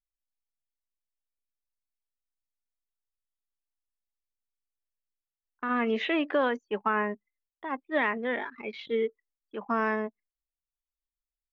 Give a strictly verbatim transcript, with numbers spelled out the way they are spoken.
啊，你是一个喜欢大自然的人，还是喜欢